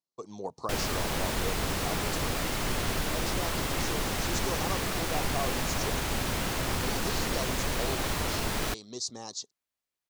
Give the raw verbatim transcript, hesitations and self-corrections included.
putting more pressure on Bob Williams. That's not the San Francisco. I don't know about Carlos Jones. This guy is always a mismatch